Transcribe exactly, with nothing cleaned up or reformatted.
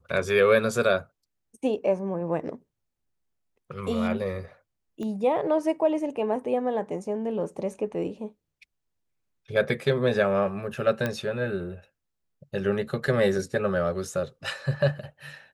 Así de bueno será. Sí, es muy bueno. Y, Vale. y ya, no sé cuál es el que más te llama la atención de los tres que te dije. Fíjate que me llama mucho la atención el, el único que me dices que no me va a gustar.